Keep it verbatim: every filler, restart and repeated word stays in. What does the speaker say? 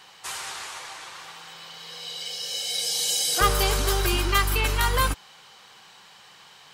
হাতে চুড়ি নাকে নলক